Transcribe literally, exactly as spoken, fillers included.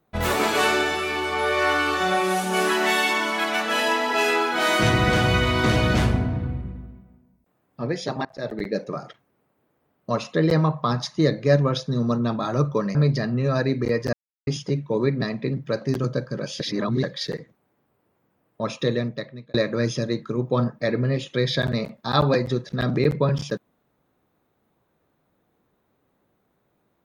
હવે સમાચાર વિગતવાર. ઓસ્ટ્રેલિયામાં પાંચ થી અગિયાર વર્ષની ઉંમરના બાળકોને જાન્યુઆરી બે હજાર વીસ થી કોવિડ નાઇન્ટીન પ્રતિરોધક રસી રમી શકશે. Australian technical advisory group on એડમિનિસ્ટ્રેશને આ વય જૂથના બે પોઈન્ટ